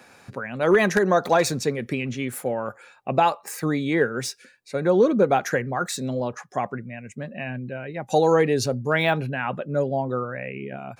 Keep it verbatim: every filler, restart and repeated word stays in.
brand. I ran trademark licensing at P and G for about three years. So I know a little bit about trademarks and intellectual property management. And uh, yeah, Polaroid is a brand now, but no longer a uh,